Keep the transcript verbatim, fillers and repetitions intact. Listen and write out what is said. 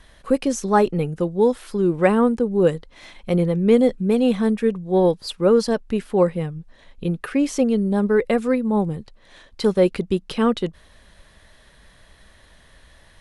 Quick as lightning the wolf flew round the wood, and in a minute many hundred wolves rose up before him, increasing in number every moment, till they could be counted.